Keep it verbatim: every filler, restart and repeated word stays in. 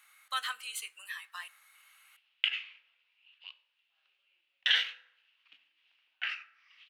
ตอนทำทีสิทธิ์มึงหายไป